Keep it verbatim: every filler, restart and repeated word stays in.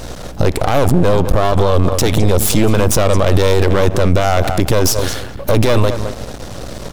Like, I have no problem taking a few minutes out of my day to write them back, because, again, like,